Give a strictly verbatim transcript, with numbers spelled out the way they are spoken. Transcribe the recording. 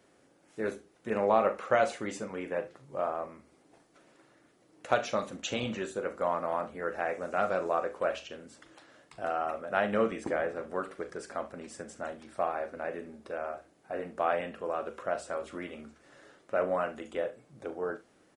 there's been a lot of press recently that um, touched on some changes that have gone on here at Haglund. I've had a lot of questions. Um, and I know these guys. I've worked with this company since ninety-five, and I didn't uh, I didn't buy into a lot of the press I was reading, but I wanted to get the word